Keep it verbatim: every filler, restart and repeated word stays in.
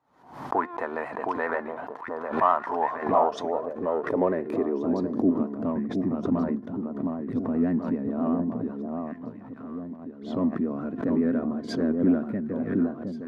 Puitten lehdet levenivät, maan ruoho nousi, ja monen kirjulaisen kuvat kaunistivat maita, jopa jänkiä ja aamoja. Sompio harteli erämaissa ja kyläkentällä.